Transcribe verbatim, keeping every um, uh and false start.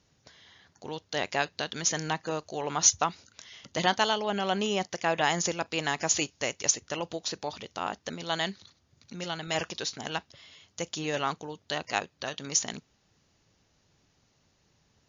kuluttajakäyttäytymisen näkökulmasta. Tehdään tällä luennolla niin, että käydään ensin läpi nämä käsitteet ja sitten lopuksi pohditaan, että millainen, millainen merkitys näillä tekijöillä on kuluttajakäyttäytymisen